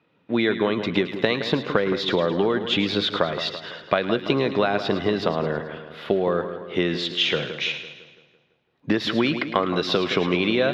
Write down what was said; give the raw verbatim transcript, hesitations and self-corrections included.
We are going to give thanks and praise to our Lord Jesus Christ by lifting a glass in his honor for his church. This week on the social media,